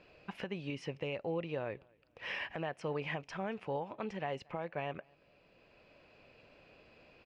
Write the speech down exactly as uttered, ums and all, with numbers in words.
for the use of their audio. And that's all we have time for on today's program.